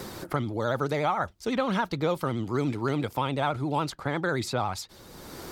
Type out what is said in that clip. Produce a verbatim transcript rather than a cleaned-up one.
from wherever they are. So you don't have to go from room to room to find out who wants cranberry sauce.